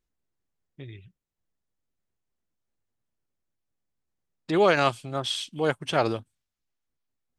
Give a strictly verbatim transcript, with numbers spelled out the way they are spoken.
Y, y bueno, nos voy a escucharlo.